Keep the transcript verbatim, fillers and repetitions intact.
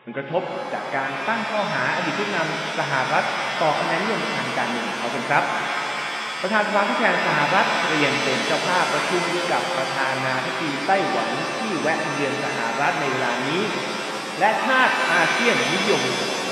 ผลกระทบจากการตั้งข้อหาอดีตผู้นำสหรัฐต่อคะแนนนิยมทางการเมืองเขาเป็นครับประธานสภาผู้แทนสหรัฐเตรียมเป็นเจ้าภาพประชุมกับประธานาธิบดีไต้หวันที่แวะเยือนสหรัฐในเวลานี้และชาติอาเซียนนิยม